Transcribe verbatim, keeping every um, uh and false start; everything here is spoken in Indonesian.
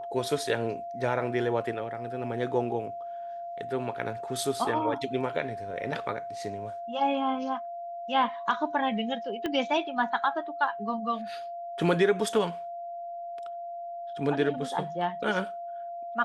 khusus yang jarang dilewatin orang, itu namanya gonggong. Itu makanan khusus yang Oh, wajib dimakan itu. Enak banget di sini mah. ya ya ya. Ya, aku pernah denger tuh. Itu biasanya dimasak apa tuh, Kak? Gonggong. Cuma direbus doang. Cuma Oh, direbus direbus doang. aja. Terus Ah.